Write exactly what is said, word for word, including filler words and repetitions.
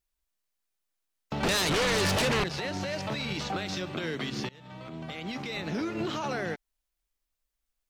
Now here is Kenner's S S B Smash Up Derby set, and you can hoot and holler.